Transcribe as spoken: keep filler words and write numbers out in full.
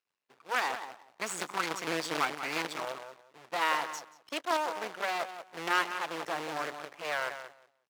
regret, this is according to Nationwide Financial, that people regret not having done more to prepare